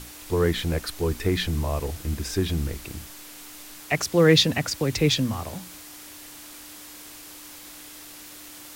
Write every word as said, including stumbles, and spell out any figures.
Exploration-exploitation model in decision-making. Exploration-exploitation model.